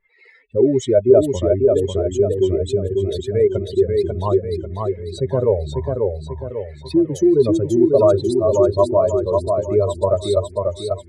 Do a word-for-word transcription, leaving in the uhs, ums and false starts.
Ja uusia diaspora-yleisöjä tuli esimerkiksi Kreikan maiden sekä Rooma. Silti suurin osa juutalaisista asui vapaaehtoisessa diasporassa.